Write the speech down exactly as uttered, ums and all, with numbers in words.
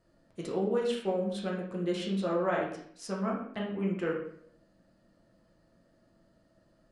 It always forms when the conditions are right, summer and winter.